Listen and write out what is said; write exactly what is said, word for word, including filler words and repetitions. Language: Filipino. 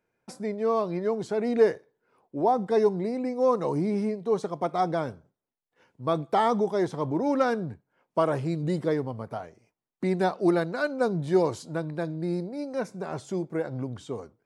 ninyo ang inyong sarili. Huwag kayong lilingon o hihinto sa kapatagan. Magtago kayo sa kaburulan para hindi kayo mamatay. Pinaulanan ng Diyos ng nangniningas na asupre ang lungsod.